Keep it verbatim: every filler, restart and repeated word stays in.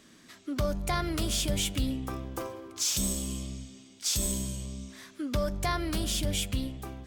bo tam misio śpi. Ci, ci, bo tam misio śpi.